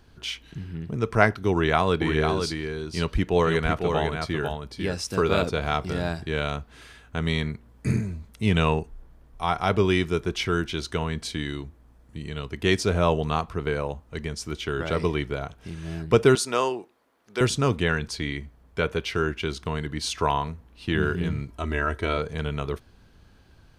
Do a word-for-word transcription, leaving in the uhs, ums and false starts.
Mm-hmm. I mean, the practical reality, reality is, is, you know, people are going to have to volunteer, volunteer yeah, for that up. to happen. Yeah. yeah. I mean, you know, I, I believe that the church is going to, you know, the gates of hell will not prevail against the church. Right. I believe that. Amen. But there's no, there's no guarantee that the church is going to be strong here mm-hmm. in America and another.